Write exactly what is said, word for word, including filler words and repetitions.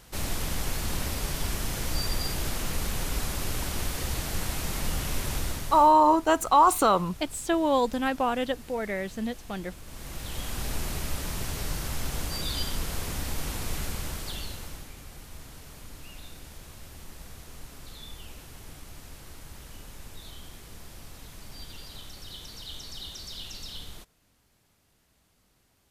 Oh, that's awesome. It's so old, and I bought it at Borders, and it's wonderful.